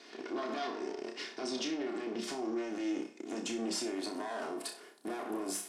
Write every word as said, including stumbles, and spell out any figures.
like that, as a junior event before where the, the junior series evolved, that was